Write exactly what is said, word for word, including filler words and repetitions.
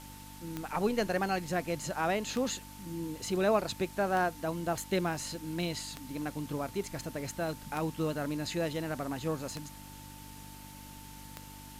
Avui intentarem analitzar aquests avenços, si voleu, al respecte d'un dels temes més, diguem-ne, controvertits, que ha estat aquesta autodeterminació de gènere per majors de setze